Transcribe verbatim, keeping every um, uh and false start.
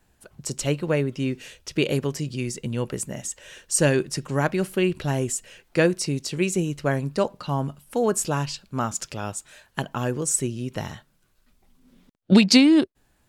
to take away with you to be able to use in your business. So to grab your free place, go to teresaheathwareing.com forward slash masterclass and I will see you there. We do